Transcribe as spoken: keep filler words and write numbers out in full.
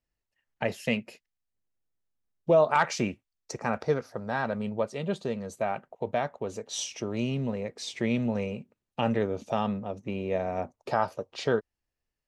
I think, well, actually, to kind of pivot from that, I mean, what's interesting is that Quebec was extremely, extremely under the thumb of the uh, Catholic Church.